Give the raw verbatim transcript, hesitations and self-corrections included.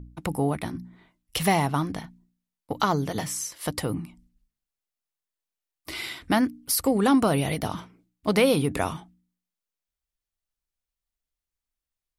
på gården, kvävande och alldeles för tung. Men skolan börjar idag och det är ju bra.